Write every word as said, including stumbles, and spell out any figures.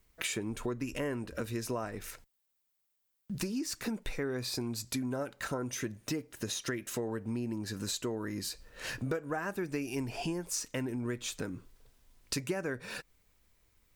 toward the end of his life. These comparisons do not contradict the straightforward meanings of the stories, but rather they enhance and enrich them. Together,